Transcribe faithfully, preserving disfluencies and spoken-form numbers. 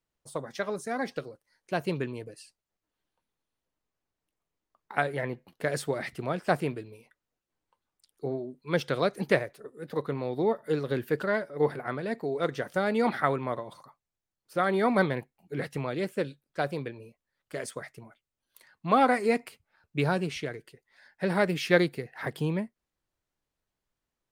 الصبح شغل السيارة اشتغلت ثلاثين بالمئة بس، يعني كأسوأ احتمال ثلاثين بالمئة، وما اشتغلت انتهت، اترك الموضوع، الغي الفكرة، روح لعملك وارجع ثاني يوم حاول مرة أخرى. ثاني يوم هم الاحتمالية ثلاثين بالمئة كأسوأ احتمال. ما رأيك بهذه الشركة؟ هل هذه الشركة حكيمة؟